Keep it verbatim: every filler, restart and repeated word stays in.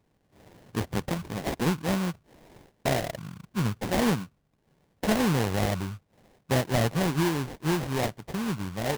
Tell him, Robbie, that like, hey, here's, here's the opportunity, right?